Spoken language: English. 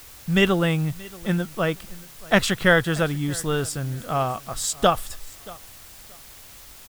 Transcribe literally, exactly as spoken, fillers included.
middling, in the like extra characters that are useless and uh, are stuffed.